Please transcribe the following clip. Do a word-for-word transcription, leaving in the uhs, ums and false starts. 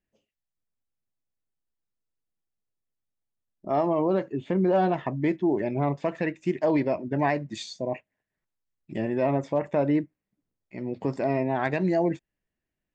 اه ما بقولك الفيلم ده انا حبيته، يعني انا اتفرجت عليه كتير قوي بقى، ده ما عدش الصراحه. يعني ده انا اتفرجت عليه، يعني كنت انا عجبني اول